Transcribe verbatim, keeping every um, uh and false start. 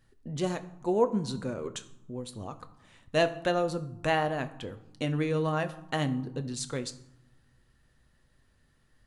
Jack Gordon's goat, worse luck. That fellow's a bad actor, in real life and a disgrace.